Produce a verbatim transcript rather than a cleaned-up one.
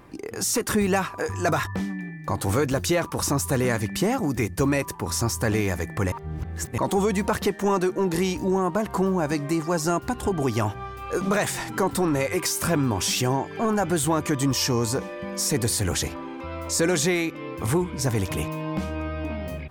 Cette rue-là, euh, là-bas. Quand on veut de la pierre pour s'installer avec Pierre ou des tomates pour s'installer avec Paulette. Quand on veut du parquet-point de Hongrie ou un balcon avec des voisins pas trop bruyants. Euh, bref, quand on est extrêmement chiant, on n'a besoin que d'une chose, c'est de se loger. Se loger, vous avez les clés.